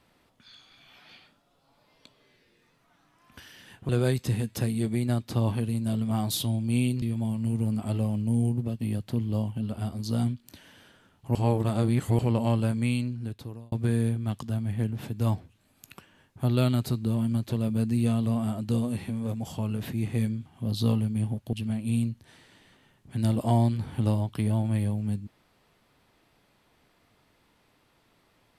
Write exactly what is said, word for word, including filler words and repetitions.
لبیته الطیبین الطاهرین المعصومین یما نور علی نور بقیت الله الاعظم رحار ابیخ العالمین لتراب مقدمه الفدا اللعنة الدائمة الابدیة علی اعدائهم و مخالفیهم و ظالمی حقوق اجمعین من الان الى قیام یوم الدین.